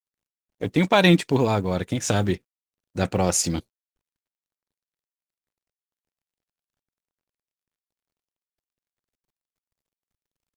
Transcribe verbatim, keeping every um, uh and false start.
Eu tenho parente por lá agora, quem sabe da próxima.